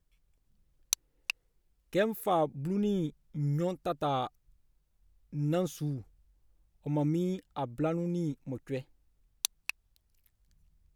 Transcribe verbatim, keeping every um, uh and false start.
Kem fa bluni nyon tata nansu omami a blanu ni mochwe.